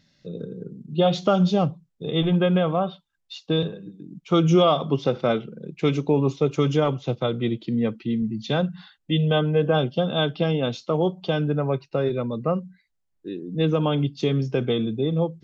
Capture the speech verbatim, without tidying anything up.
E, Yaşlanacaksın. E, Elinde ne var? İşte çocuğa bu sefer, çocuk olursa çocuğa bu sefer birikim yapayım diyeceksin. Bilmem ne derken erken yaşta hop kendine vakit ayıramadan e, ne zaman gideceğimiz de belli değil. Hop